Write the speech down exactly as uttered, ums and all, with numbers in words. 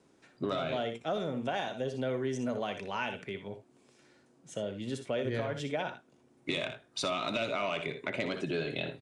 Right. But, like, other than that, there's no reason to, like, lie to people. So you just play the yeah. cards you got. Yeah. So that, I like it. I can't wait to do it again.